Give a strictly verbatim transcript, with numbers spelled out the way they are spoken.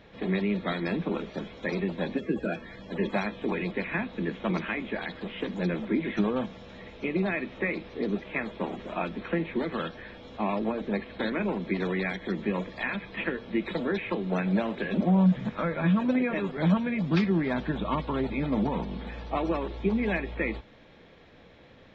And many environmentalists have stated that this is a, a disaster waiting to happen if someone hijacks a shipment of breeders' milk. In the United States, it was canceled. Uh, the Clinch River uh, was an experimental breeder reactor built after the commercial one melted. Well, uh, how many other, how many breeder reactors operate in the world? Uh, well, in the United States,